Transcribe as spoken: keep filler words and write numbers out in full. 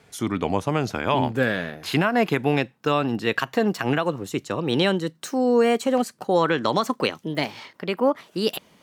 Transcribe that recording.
수를 넘어서면서요. 네. 지난해 개봉했던 이제 같은 장르라고도 볼 수 있죠. 미니언즈 투의 최종 스코어를 넘어섰고요. 네. 그리고 이